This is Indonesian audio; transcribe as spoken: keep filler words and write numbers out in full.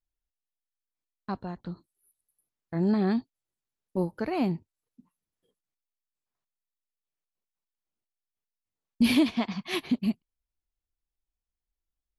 Apa tuh? Renang. Oh, keren.